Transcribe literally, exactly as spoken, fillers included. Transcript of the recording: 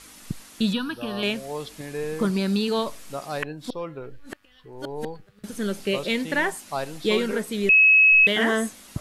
Y yo me quedé con mi amigo so, en los que entras y hay un recibidor